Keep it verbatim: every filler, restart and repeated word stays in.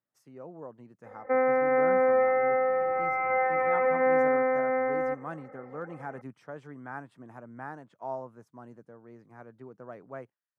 C E O world needed to happen because we learned from that. We would, these, these now companies that are, that are raising money, they're learning how to do treasury management, how to manage all of this money that they're raising, how to do it the right way.